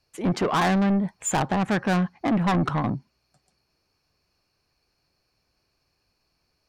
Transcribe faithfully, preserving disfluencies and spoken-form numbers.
into Ireland, South Africa, and Hong Kong.